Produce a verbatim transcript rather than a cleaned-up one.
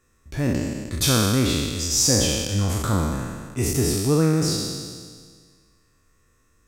Pen, determination is essential in overcoming. Is this willingness